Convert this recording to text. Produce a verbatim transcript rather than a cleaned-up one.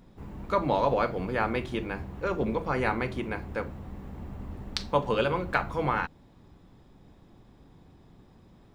ก็หมอก็บอกให้ผมพยายามไม่คิดนะเออผมก็พยายามไม่คิดนะแต่พอเผลอแล้วมันก็กลับเข้ามา